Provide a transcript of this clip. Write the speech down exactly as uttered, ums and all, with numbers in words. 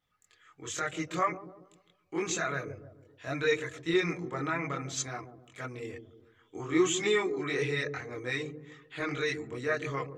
Usaki thom unsarem Henry kaktin ubanang ban sngam kani urius niu uri he angamei Henry ubayaj hom